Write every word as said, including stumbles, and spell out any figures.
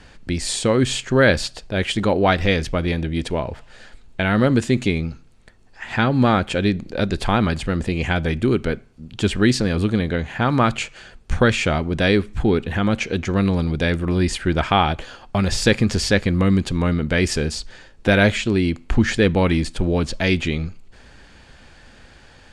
be so stressed they actually got white hairs by the end of year twelve. And I remember thinking how much, I did at the time, I just remember thinking how they do it, but just recently I was looking at it going, how much pressure would they have put and how much adrenaline would they have released through the heart on a second to second, moment to moment basis that actually push their bodies towards aging.